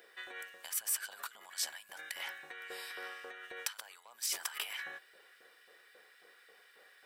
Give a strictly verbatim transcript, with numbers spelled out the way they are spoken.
優しさから来るものじゃないんだって。ただ弱虫なだけ。